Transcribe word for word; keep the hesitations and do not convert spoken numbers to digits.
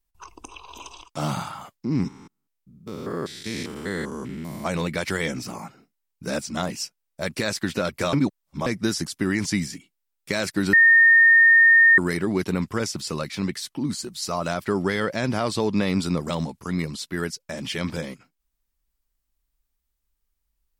Ah, mmm. Finally got your hands on. That's nice. At Caskers dot com, you make this experience easy. Caskers is a curator with an impressive selection of exclusive, sought-after, rare, and household names in the realm of premium spirits and champagne.